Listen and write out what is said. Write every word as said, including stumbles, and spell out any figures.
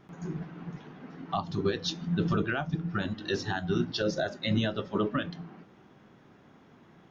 After which, the photographic print is handled just as any other photo print.